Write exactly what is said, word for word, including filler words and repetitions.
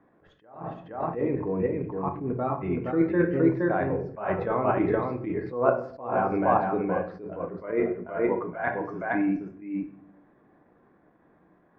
Josh, Josh, today is going, today is going talking about a traitor, traitor, Skyholes by John, by Beers. John Beers. So let's spot out the match, the match, the everybody, everybody, welcome back, welcome back. This is the